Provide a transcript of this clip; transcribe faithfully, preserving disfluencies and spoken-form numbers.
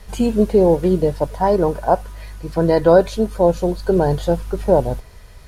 Tiefentheorie der Verteilung ab, die von der Deutschen Forschungsgemeinschaft gefördert